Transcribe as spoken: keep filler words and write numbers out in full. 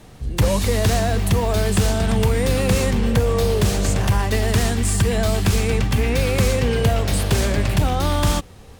Looking at doors and windows, hiding in silky pillows. They're coming.